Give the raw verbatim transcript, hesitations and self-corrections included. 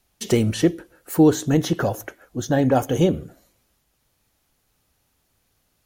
The steamship "Furs Menschikoff" was named after him.